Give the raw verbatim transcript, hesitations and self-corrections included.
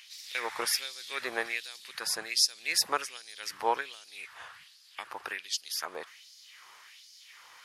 Evo, kroz sve ove godine nijedan puta se nisam ni smrzla, ni razbolila, ni, a poprilični sam već.